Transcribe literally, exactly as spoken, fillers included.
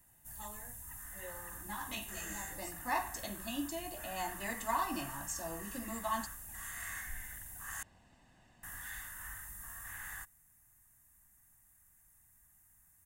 Color will not make they have been prepped and painted, and they're dry now, so we can move on to